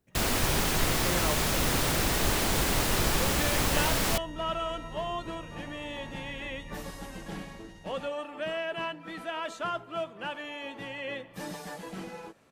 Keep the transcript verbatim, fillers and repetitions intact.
Yardımların odur ümidi, odur veren bize şadlık nevidi.